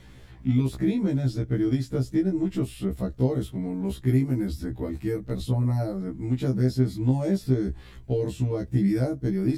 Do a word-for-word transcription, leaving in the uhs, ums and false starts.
Los crímenes de periodistas tienen muchos eh, factores, como los crímenes de cualquier persona. Muchas veces no es eh, por su actividad periodística.